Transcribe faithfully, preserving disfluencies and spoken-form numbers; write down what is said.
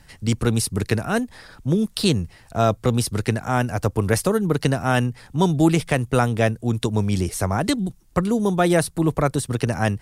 di premis berkenaan, mungkin uh, premis berkenaan ataupun restoran berkenaan membolehkan pelanggan untuk memilih sama ada perlu membayar sepuluh peratus berkenaan